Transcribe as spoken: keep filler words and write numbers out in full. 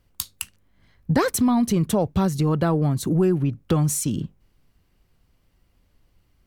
Dat mountain tall pass the other ones wey we don see.